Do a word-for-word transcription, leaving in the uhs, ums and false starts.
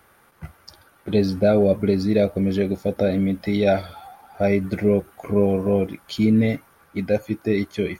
Perezida wa Brezil akomeje gufata imiti ya hydrochloroquine idafite icyo ifasha